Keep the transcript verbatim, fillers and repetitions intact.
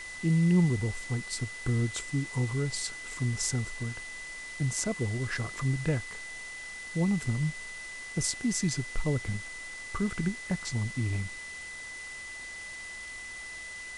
Innumerable flights of birds flew over us from the southward, and several were shot from the deck. One of them, a species of pelican, proved to be excellent eating.